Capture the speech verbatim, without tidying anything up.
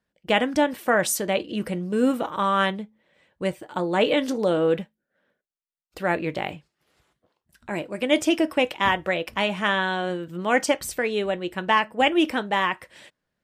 Get them done first so that you can move on with a lightened load throughout your day. All right, we're going to take a quick ad break. I have more tips for you when we come back. When we come back,